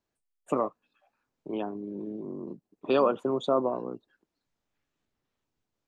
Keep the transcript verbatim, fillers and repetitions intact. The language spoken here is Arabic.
فترة يعني هي وألفين وسبعة برضه.